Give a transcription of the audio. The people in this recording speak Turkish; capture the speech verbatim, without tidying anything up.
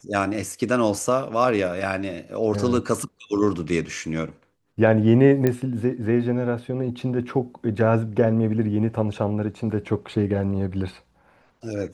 Yani eskiden olsa var ya, yani ortalığı Evet. kasıp kavururdu diye düşünüyorum. Yani yeni nesil Z, Z jenerasyonu için de çok cazip gelmeyebilir. Yeni tanışanlar için de çok şey gelmeyebilir. Evet.